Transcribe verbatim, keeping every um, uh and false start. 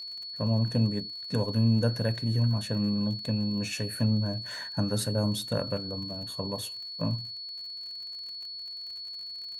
فهم ممكن بيت- واخدين ده تراك ليهم عشان ممكن مش شايفين هندسة لها مستقبل لما يخلصوا. فاهم؟